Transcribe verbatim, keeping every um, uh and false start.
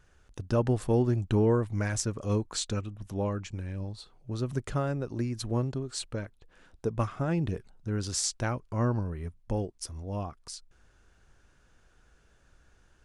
The double folding door of massive oak studded with large nails was of the kind that leads one to expect that behind it there is a stout armory of bolts and locks.